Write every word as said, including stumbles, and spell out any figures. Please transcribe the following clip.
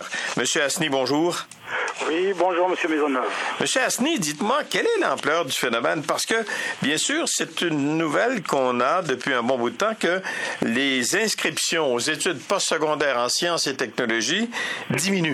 Monsieur Asni, bonjour. Oui, bonjour, Monsieur Maisonneuve. Monsieur Asni, dites-moi, quelle est l'ampleur du phénomène? Parce que, bien sûr, c'est une nouvelle qu'on a depuis un bon bout de temps que les inscriptions aux études postsecondaires en sciences et technologies diminuent.